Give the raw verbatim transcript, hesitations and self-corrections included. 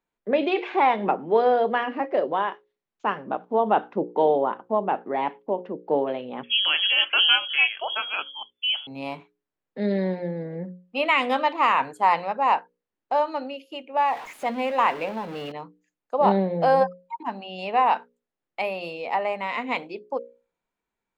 ไม่ได้แพงแบบเวอร์มากถ้าเกิดว่าสั่งแบบพวกแบบทูโกอ่ะพวกแบบแรปพวกทูโกอะไรเงี้ยเนี่ยอืมนี่นางก็มาถามฉันว่าแบบเออมันมีคิดว่าฉันให้หลานเลี้ยงหมามีเนาะก็บอกเออหมามีแบบไอ้อะไรนะอาหารญี่ปุ่น